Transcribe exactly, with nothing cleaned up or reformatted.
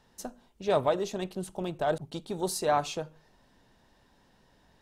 Já vai deixando aqui nos comentários o que, que você acha